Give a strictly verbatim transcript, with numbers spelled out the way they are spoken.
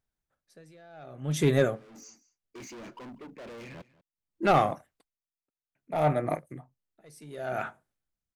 O sea, hacía mucho dinero. Y si vas con tu pareja, No, no, no, no, no. Ahí sí ya.